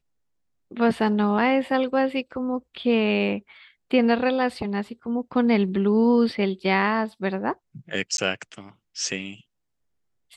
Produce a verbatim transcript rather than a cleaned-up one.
Bossa nova es algo así como que tiene relación así como con el blues, el jazz, ¿verdad? Exacto, sí.